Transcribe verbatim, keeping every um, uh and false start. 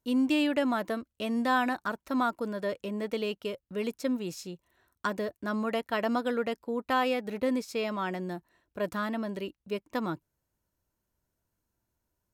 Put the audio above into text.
ഇന്ത്യയുടെ മതം എന്താണ് അർത്ഥമാക്കുന്നത് എന്നതിലേക്ക് വെളിച്ചം വീശി, അത് നമ്മുടെ കടമകളുടെ കൂട്ടായ ദൃഢനിശ്ചയമാണെന്ന് പ്രധാനമന്ത്രി വ്യക്തമാക്കി.